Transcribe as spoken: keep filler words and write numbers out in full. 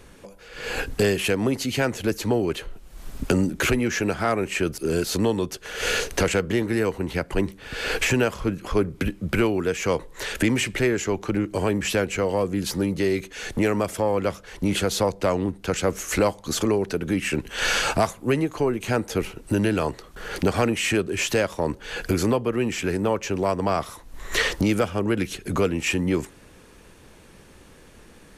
sé muintí cheantar le mór an cruniú sin na háan siad san nonad tá sé blian go léo chun cheappain sinna chud bro le seo. Bhí me sé pléir seo chu a haimstein seo á bhíl san déag níor má fáilach ní se sá dam tá sé floch go scolóir ar a gaisin. Ach rinne cóirla cantar na Nilan na hanig siad isteachán agus an obair rinne le náid sin lá amach. Ní bheith an rilik a gáilinn sin nniuh.